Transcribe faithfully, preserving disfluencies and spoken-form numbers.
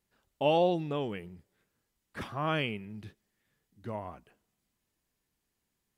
all-knowing, kind God.